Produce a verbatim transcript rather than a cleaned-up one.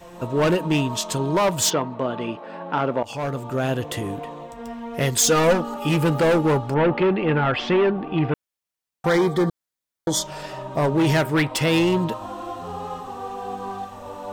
of what it means to love somebody out of a heart of gratitude. And so, even though we're broken in our sin, even craved in uh, we have retained